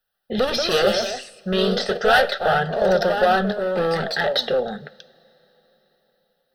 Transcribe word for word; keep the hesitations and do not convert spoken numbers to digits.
Lucius means the bright one or the one born at dawn.